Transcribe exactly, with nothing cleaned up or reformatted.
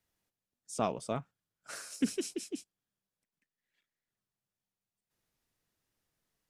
صعبة صح؟